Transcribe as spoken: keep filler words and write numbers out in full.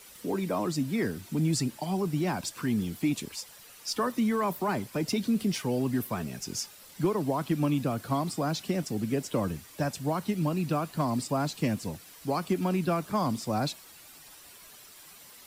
forty dollars a year when using all of the app's premium features. Start the year off right by taking control of your finances. Go to rocketmoney.com slash cancel to get started. That's rocketmoney.com slash cancel. rocketmoney.com slash